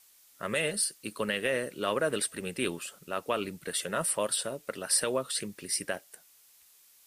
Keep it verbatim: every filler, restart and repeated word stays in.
A més, hi conegué l'obra dels primitius, la qual l'impressionà força per la seua simplicitat.